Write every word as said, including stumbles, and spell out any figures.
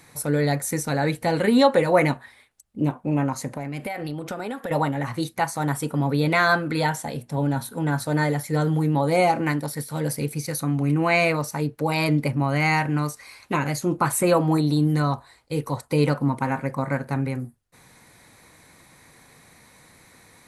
solo el acceso a la vista al río, pero bueno, no, uno no se puede meter, ni mucho menos, pero bueno, las vistas son así como bien amplias, hay toda una, una zona de la ciudad muy moderna, entonces todos los edificios son muy nuevos, hay puentes modernos, nada, es un paseo muy lindo, eh, costero como para recorrer también.